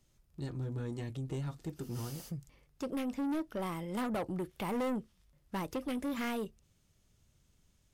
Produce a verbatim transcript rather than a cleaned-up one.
Dạ, mời mời nhà kinh tế học tiếp tục nói. Chức năng thứ nhất là lao động được trả lương, và chức năng thứ hai